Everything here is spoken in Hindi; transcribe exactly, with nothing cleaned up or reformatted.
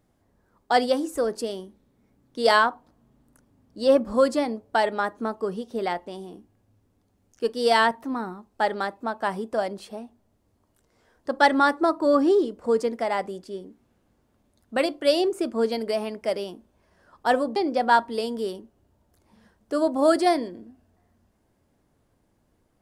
और यही सोचें कि आप यह भोजन परमात्मा को ही खिलाते हैं, क्योंकि ये आत्मा परमात्मा का ही तो अंश है। तो परमात्मा को ही भोजन करा दीजिए, बड़े प्रेम से भोजन ग्रहण करें। और वो भोजन जब आप लेंगे तो वो भोजन